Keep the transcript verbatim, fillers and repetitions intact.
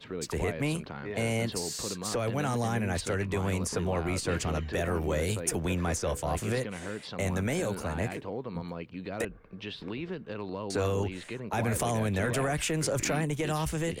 really to hit me. Yeah. And so, we'll so I went then, online and, and I started doing some more research on a better way like, to wean myself like, off of it. And the Mayo and Clinic. I, I told him, I'm like, you got to just leave it at a low so level. He's getting I've been following their directions of trying to get off of it.